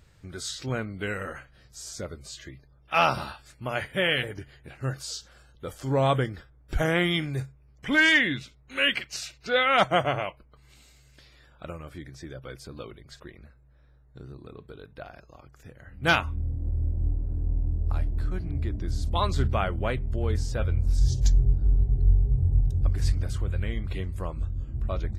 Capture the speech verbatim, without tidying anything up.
The slender seventh Street. Ah, my head. It hurts. The throbbing pain. Please, make it stop. I don't know if you can see that, but it's a loading screen. There's a little bit of dialogue there. Now, I couldn't get this. Sponsored by White Boy seventh Street. I'm guessing that's where the name came from. Project